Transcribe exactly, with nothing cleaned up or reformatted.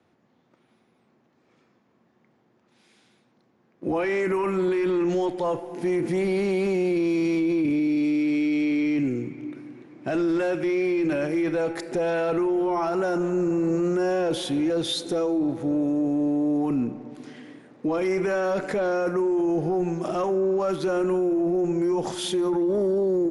ويل للمطففين الذين إذا اكتالوا على الناس يستوفون وإذا كالوهم أو وزنوهم يخسرون